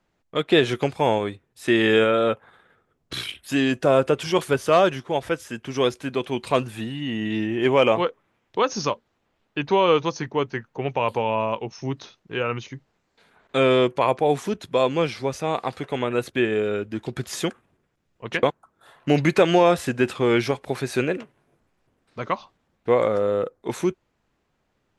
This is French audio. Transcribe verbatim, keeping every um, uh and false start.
Ok, je comprends, oui. C'est, euh, c'est, t'as, t'as toujours fait ça, et du coup, en fait, c'est toujours resté dans ton train de vie, et, et voilà. Ouais, ouais, c'est ça. Et toi, euh, toi, c'est quoi? T'es comment par rapport à- au foot et à la muscu? Euh, par rapport au foot, bah moi, je vois ça un peu comme un aspect euh, de compétition, tu Ok, vois. Mon but à moi, c'est d'être euh, joueur professionnel, d'accord. tu vois. Euh, au foot,